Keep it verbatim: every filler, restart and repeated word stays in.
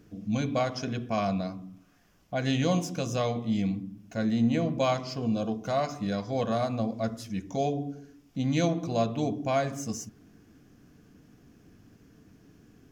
мы бачылі Пана. Але ён сказаў ім: калі не ўбачу на руках яго ранаў ад цвікоў і не ўкладу пальца